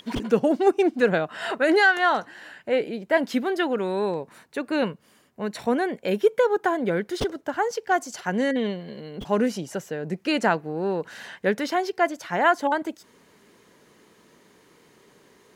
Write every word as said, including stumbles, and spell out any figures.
너무 힘들어요. 왜냐하면 일단 기본적으로 조금 어, 저는 아기 때부터 한 열두 시부터 한 시까지 자는 버릇이 있었어요. 늦게 자고 열두 시, 한 시까지 자야 저한테